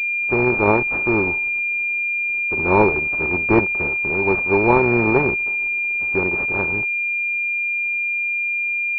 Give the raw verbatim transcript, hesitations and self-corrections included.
things aren't true. The knowledge that he did carefully was the one link, if you understand.